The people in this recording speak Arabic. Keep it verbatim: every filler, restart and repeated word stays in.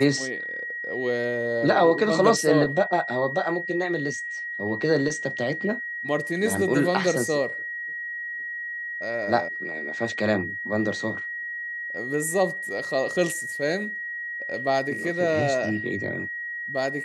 و لسه. و لا هو كده وفاندر خلاص، اللي سار. بقى هو بقى ممكن نعمل ليست. هو كده الليسته بتاعتنا. مارتينيز ضد هنقول فاندر احسن س... سار. آه لا، ما ما فيهاش كلام، فاندر سار. بالظبط، خ- خلصت، فاهم. بعد كده ماشي، دي بعيدة. بعد